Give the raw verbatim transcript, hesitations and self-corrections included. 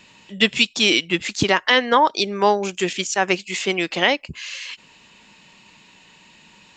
Depuis qu'il, depuis qu'il a un an, il mange de ça avec du fenugrec.